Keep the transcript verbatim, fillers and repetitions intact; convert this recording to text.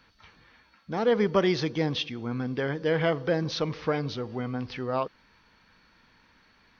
Not everybody's against you, women. There, there have been some friends of women throughout